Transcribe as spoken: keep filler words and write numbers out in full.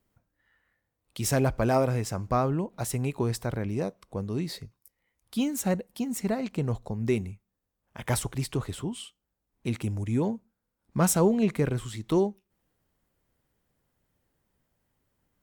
Quizás las palabras de San Pablo hacen eco de esta realidad cuando dice: ¿Quién será, ¿Quién será el que nos condene? ¿Acaso Cristo Jesús, el que murió, más aún el que resucitó,